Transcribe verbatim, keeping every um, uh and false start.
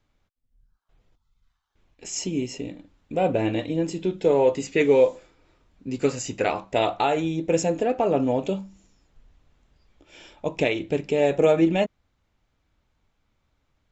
Sì, sì, va bene. Innanzitutto ti spiego di cosa si tratta. Hai presente la pallanuoto? Ok, perché probabilmente